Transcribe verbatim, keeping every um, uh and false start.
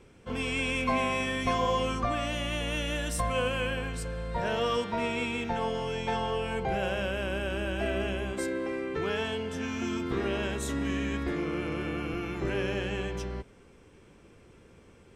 Me hear your whispers, help me know your best, when to press with